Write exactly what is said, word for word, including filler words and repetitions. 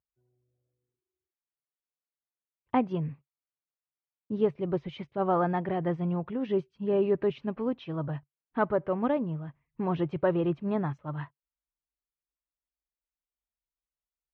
один. Если бы существовала награда за неуклюжесть, я ее точно получила бы, а потом уронила. Можете поверить мне на слово.